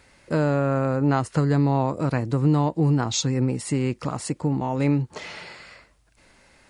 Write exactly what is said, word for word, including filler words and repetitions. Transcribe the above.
E, nastavljamo redovno u našoj emisiji Klasiku molim.